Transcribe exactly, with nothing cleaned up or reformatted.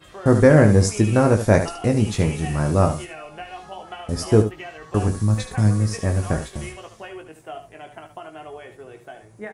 Her barrenness did not affect any change in my love. I still treat her with much kindness and affection.